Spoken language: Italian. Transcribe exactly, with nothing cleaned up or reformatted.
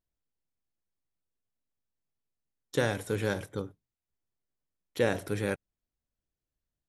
Certo, certo, certo, certo.